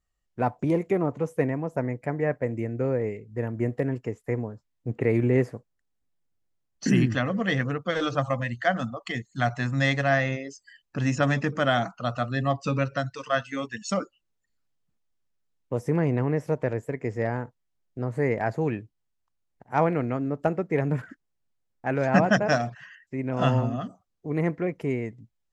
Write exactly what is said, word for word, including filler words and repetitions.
La piel que nosotros tenemos también cambia dependiendo de, del ambiente en el que estemos. Increíble eso. Sí, claro, por ejemplo, pues los afroamericanos, ¿no? Que la tez negra es precisamente para tratar de no absorber tantos rayos del sol. ¿Vos te imaginas un extraterrestre que sea, no sé, azul? Ah, bueno, no, no tanto tirando a lo de Avatar, sino Ajá. un ejemplo de que